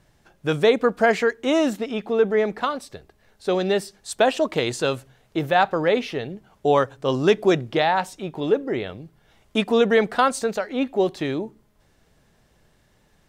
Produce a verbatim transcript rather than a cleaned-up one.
The vapor pressure is the equilibrium constant. So in this special case of evaporation, or the liquid-gas equilibrium, equilibrium constants are equal to